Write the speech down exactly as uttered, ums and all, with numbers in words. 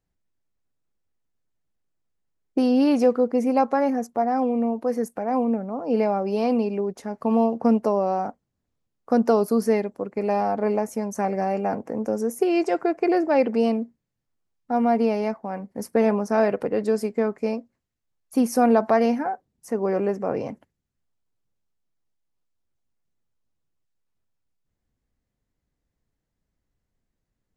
Sí, yo creo que si la pareja es para uno, pues es para uno, ¿no? Y le va bien y lucha como con toda, con todo su ser porque la relación salga adelante. Entonces, sí, yo creo que les va a ir bien a María y a Juan. Esperemos a ver, pero yo sí creo que si son la pareja, seguro les va bien.